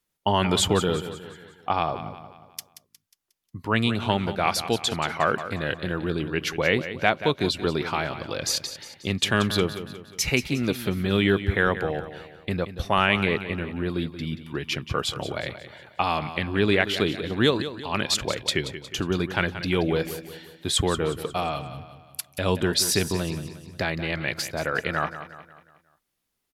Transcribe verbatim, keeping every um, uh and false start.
on the sort of um, bringing home the gospel to my heart in a in a really rich way, that book is really high on the list in terms of taking the familiar parable and applying it in a really deep, rich, and personal way, um, and really actually in a real honest way too, to really kind of deal with the sort of um, elder sibling dynamics that are in our